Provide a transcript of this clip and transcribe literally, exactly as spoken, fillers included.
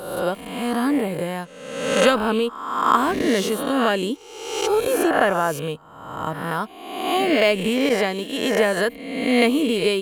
حیران رہ گیا جب ہمیں آٹھ نشستوں والی چھوٹی سی پرواز میں اپنا ہینڈ بیگ بھی لے جانے کی اجازت نہیں دی گئی۔